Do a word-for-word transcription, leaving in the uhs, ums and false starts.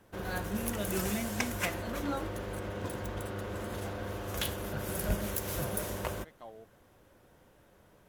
À, như là đường lên bên cạnh đó đúng không? Cái cầu